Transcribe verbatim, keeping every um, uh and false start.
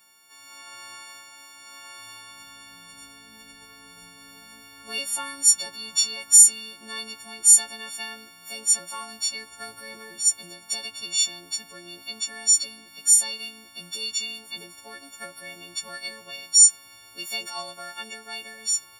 Waveforms W G X C ninety point seven F M thanks our volunteer programmers and their dedication to bringing interesting, exciting, engaging, and important programming to our airwaves. We thank all of our underwriters,